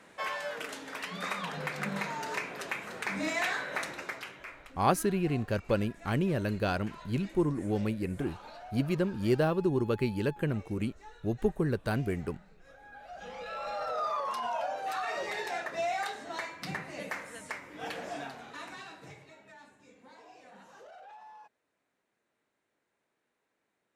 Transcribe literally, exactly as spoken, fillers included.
ஆசிரியரின் கற்பனை, அணி அலங்காரம், இல்பொருள் உவமை என்று இவ்விதம் ஏதாவது ஒரு வகை இலக்கணம் கூறி ஒப்புக்கொள்ளத்தான் வேண்டும்.